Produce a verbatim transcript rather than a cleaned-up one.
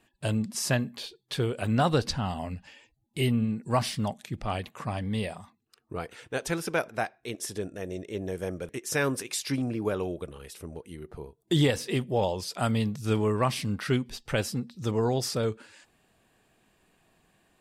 and sent to another town in Russian-occupied Crimea. Right. Now, tell us about that incident then in, in November. It sounds extremely well organised from what you report. Yes, it was. I mean, there were Russian troops present. There were also